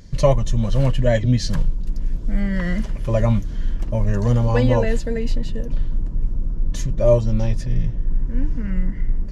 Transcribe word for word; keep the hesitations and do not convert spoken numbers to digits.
I'm talking too much. I want you to ask me something. Mm. I feel like I'm over here running my mouth. When your last relationship? two thousand nineteen. Mm-hmm.